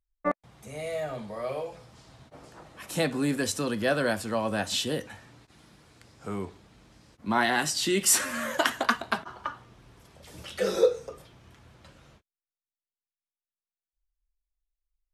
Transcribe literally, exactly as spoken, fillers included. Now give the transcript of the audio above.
Damn, bro. I can't believe they're still together after all that shit. Who? My ass cheeks?